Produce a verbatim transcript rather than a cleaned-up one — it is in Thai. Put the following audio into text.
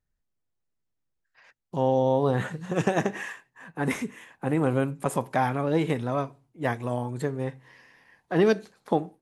โอ้เหมือนอันนี้อันนี้เหมือนเป็นประสบการณ์ว่าเอ้ยเห็นแล้วแบบอยากลองใช่ไหมอันนี้มันผม